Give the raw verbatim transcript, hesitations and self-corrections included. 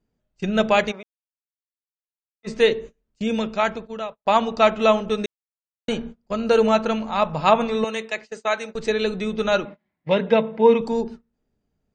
చిన్నపాటి ఇస్తే చీమ కాటు కూడా పాము కాటులా ఉంటుంది. కొందరు మాత్రం ఆ భావనలోనే కక్ష సాధింపు చర్యలకు దిగుతున్నారు. వర్గ పోరుకు